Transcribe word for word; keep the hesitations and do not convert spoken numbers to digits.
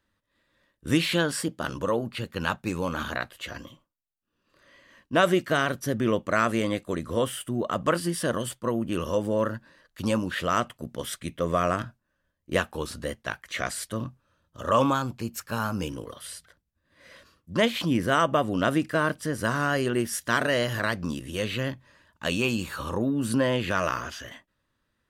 Vyšel si pan Brouček na pivo na Hradčany. Na vikárce bylo právě několik hostů a brzy se rozproudil hovor, k němuž látku poskytovala, jako zde tak často, romantická minulost. Dnešní zábavu na vikárce zahájily staré hradní věže a jejich hrůzné žaláře.